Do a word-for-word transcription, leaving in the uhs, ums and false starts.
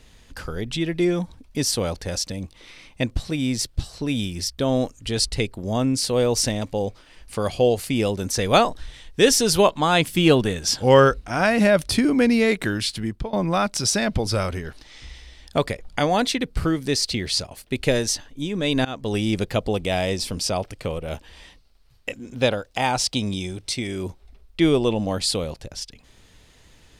encourage you to do is soil testing. And please, please don't just take one soil sample for a whole field and say, well, this is what my field is. Or I have too many acres to be pulling lots of samples out here. Okay, I want you to prove this to yourself, because you may not believe a couple of guys from South Dakota that are asking you to do a little more soil testing.